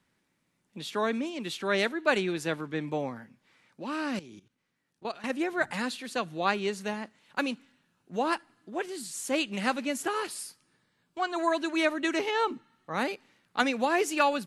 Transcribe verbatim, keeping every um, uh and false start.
and destroy me and destroy everybody who has ever been born. Why? Well, have you ever asked yourself, why is that? I mean, what, what does Satan have against us? What in the world did we ever do to him, right? I mean, why is he always